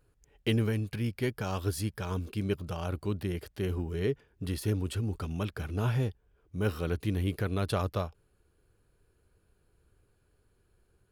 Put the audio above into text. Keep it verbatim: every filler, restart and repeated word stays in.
Inventory के कागजी काम की मिक़दार को देखते हुए जिसे मुझे मुकम्मल करना है, मैं गलती नहीं करना चाहता।